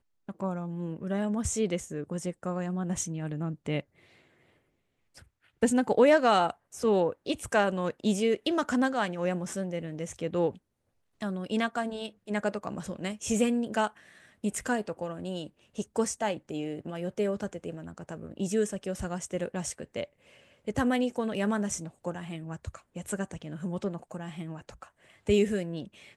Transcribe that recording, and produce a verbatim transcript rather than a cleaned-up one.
だからもう羨ましいです。ご実家が山梨にあるなんて。私なんか親が、そう、いつかあの移住、今神奈川に親も住んでるんですけど、あの田舎に、田舎とかまあそうね、自然が、に近いところに引っ越したいっていう、まあ、予定を立てて今なんか多分移住先を探してるらしくて。で、たまにこの山梨のここら辺はとか、八ヶ岳のふもとのここら辺はとかっていう風に